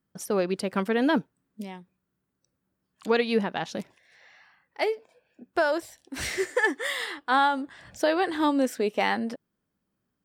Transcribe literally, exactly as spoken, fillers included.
that's the way we take comfort in them. Yeah. What do you have, Ashley? I both. um, so I went home this weekend.